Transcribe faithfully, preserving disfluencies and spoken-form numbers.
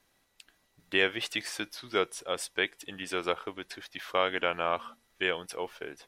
Der wichtigste Zusatzaspekt in dieser Sache betrifft die Frage danach, wer uns auffällt.